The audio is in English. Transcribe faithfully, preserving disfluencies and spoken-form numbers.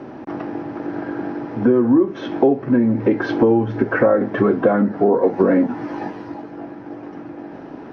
The roof's opening exposed the crowd to a downpour of rain.